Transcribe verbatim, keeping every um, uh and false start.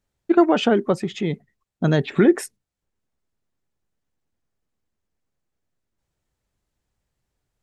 Por que eu vou achar ele pra assistir? Na Netflix?